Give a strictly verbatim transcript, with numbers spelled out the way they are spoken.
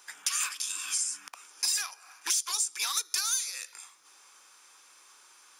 Takis. No, we're supposed to be on a diet.